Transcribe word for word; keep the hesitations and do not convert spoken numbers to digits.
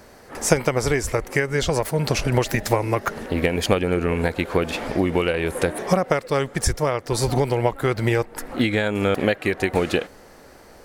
Szerintem ez részletkérdés, az a fontos, hogy most itt vannak. Igen, és nagyon örülünk nekik, hogy újból eljöttek. A repertoárjuk picit változott, gondolom a köd miatt. Igen, megkérték, hogy